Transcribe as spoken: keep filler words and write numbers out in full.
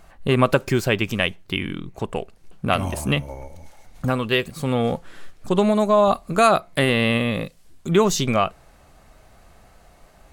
えー、全く救済できないっていうことなんですね。なのでその子どもの側が、えー、両親が